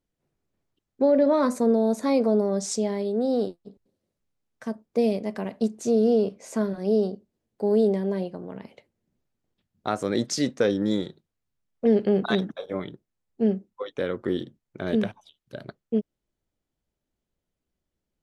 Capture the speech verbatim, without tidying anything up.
ボールはその最後の試合に勝って、だからいちい、さんい、ごい、なないがもらえる。あ、そのいちい対にい、うんうんうさんいん。対よんい、うんごい対ろくい、なない対うんはちいみたいな。うん